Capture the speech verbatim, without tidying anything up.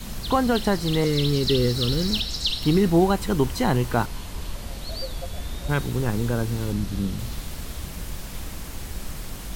특권 절차 진행에 대해서는 비밀 보호 가치가 높지 않을까 할 부분이 아닌가라는 생각은 듭니다.